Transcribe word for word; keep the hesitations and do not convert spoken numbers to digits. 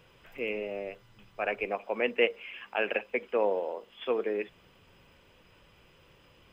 eh, para que nos comente al respecto sobre